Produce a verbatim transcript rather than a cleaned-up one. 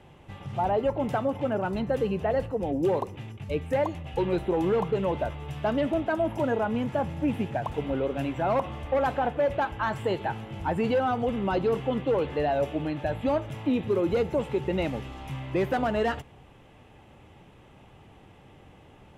Para ello contamos con herramientas digitales como Word, Excel o nuestro blog de notas. También contamos con herramientas físicas como el organizador o la carpeta A Z. Así llevamos mayor control de la documentación y proyectos que tenemos. De esta manera